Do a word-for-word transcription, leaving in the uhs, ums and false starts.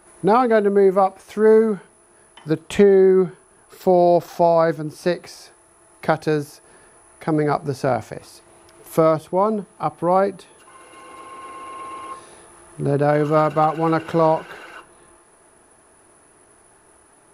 Now I'm going to move up through the two, four, five and six cutters coming up the surface. First one, upright, lead over about one o'clock,